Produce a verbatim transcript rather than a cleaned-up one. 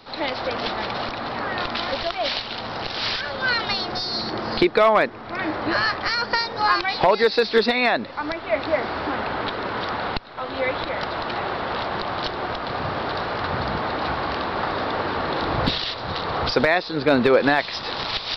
Trying to stay behind. It's okay. I want my knee. Keep going. Come on. I'm right Hold here. your sister's hand. I'm right here. Here. Come on. I'll be right here. Sebastian's going to do it next.